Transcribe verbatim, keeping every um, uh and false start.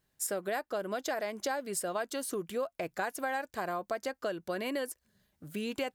सगळ्या कर्मचाऱ्यांच्या विसवाच्यो सुटयो एकाच वेळार थारावपाचे कल्पनेनच वीट येता.